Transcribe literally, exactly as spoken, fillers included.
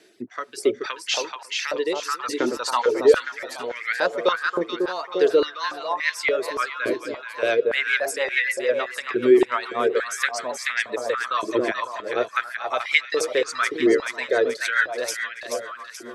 purposely poach candidates. That's not what we do. It's more ethical. There's a lot of S E Os out there that uh, maybe instead they're not thinking of moving right now, but in six months' time they say, oh, okay, I've, I've hit this phase of my career. I think I deserve this.